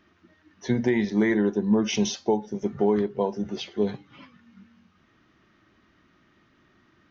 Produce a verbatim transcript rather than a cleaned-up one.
Two days later, the merchant spoke to the boy about the display.